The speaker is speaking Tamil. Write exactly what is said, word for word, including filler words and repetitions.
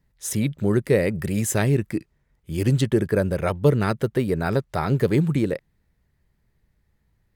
சீட் முழுக்க கிரீஸா இருக்கு, எரிஞ்சுட்டு இருக்குற அந்த ரப்பர் நாத்தத்தை என்னால தாங்கவே முடியல.